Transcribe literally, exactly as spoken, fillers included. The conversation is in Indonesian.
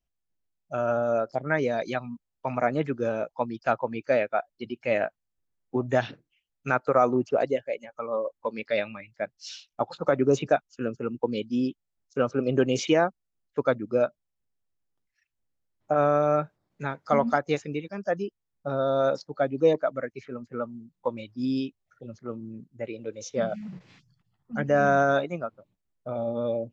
Uh, karena ya yang pemerannya juga komika-komika ya Kak. Jadi kayak udah natural lucu aja kayaknya kalau komika yang mainkan. Aku suka juga sih Kak film-film komedi, film-film Indonesia suka juga. Uh, nah kalau hmm. Katia sendiri kan tadi uh, suka juga ya Kak berarti film-film komedi, film-film dari Indonesia. Hmm. Ada ini nggak Kak? Uh,